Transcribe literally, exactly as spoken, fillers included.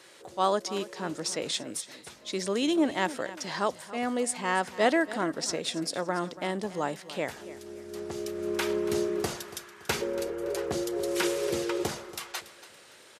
Quality Conversations. She's leading an effort to help families have better conversations around end-of-life care.